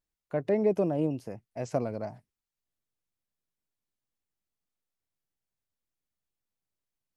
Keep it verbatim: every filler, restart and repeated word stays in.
कटेंगे तो नहीं उनसे, ऐसा लग रहा है।